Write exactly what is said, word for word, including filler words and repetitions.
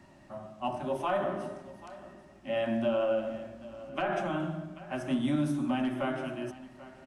optical fibers. And uh, Vectron has been used to manufacture this